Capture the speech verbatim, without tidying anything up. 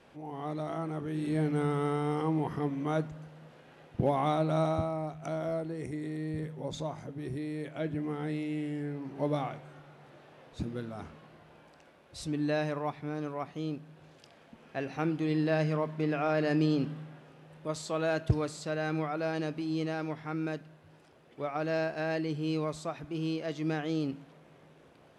وعلى نبينا محمد وعلى آله وصحبه أجمعين، وبعد. بسم الله. بسم الله الرحمن الرحيم. الحمد لله رب العالمين، والصلاة والسلام على نبينا محمد وعلى آله وصحبه أجمعين.